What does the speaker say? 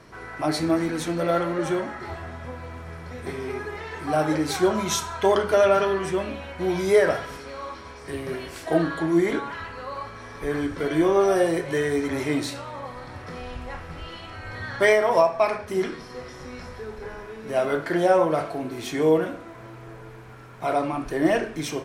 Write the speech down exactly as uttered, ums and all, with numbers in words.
máxima dirección de la revolución, eh, la dirección histórica de la revolución pudiera eh, concluir el periodo de, de diligencia, pero a partir de haber creado las condiciones para mantener y sostener